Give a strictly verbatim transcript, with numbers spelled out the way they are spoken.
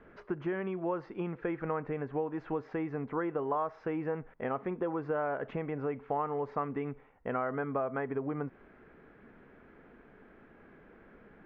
The journey was in FIFA nineteen as well. This was season three, the last season, and I think there was a, a Champions League final or something, and I remember maybe the women's